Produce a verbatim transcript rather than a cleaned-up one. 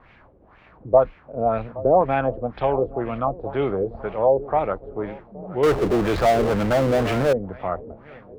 But uh, Bell management told us we were not to do this, that all products we were to be designed in the main engineering department.